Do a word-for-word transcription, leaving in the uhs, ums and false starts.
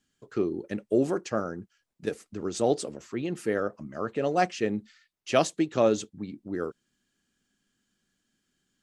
coup and overturn the, the results of a free and fair American election just because we, we're